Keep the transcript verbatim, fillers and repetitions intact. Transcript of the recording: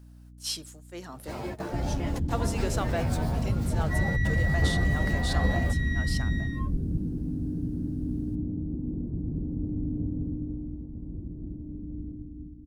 起伏非常非常大。他不是一个上班族，每天你知道怎么九点半十点要开始上班，几点要下班。